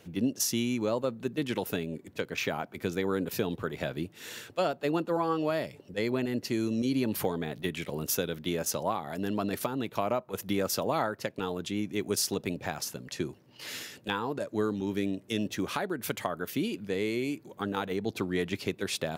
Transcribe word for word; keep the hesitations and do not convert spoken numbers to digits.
didn't see, well, the, the digital thing took a shot because they were into film pretty heavy, but they went the wrong way. They went into medium format digital instead of D S L R. And then when they finally caught up with D S L R technology, it was slipping past them too. Now that we're moving into hybrid photography, they are not able to re-educate their staff